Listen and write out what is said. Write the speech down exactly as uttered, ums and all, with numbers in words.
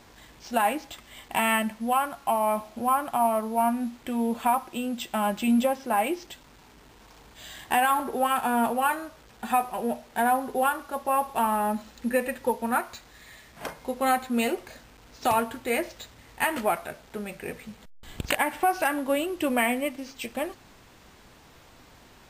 sliced, and one or one or one to half inch uh, ginger sliced, around one uh, one half uh, around one cup of uh, grated coconut, coconut milk, salt to taste, and water to make gravy. So at first I am going to marinate this chicken.